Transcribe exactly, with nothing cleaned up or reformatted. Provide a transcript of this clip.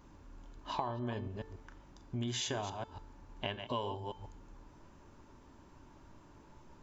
Harmon, Misha, and Earl.